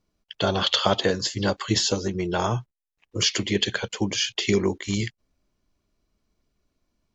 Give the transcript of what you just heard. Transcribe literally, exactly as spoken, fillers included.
Danach trat er ins Wiener Priesterseminar und studierte Katholische Theologie.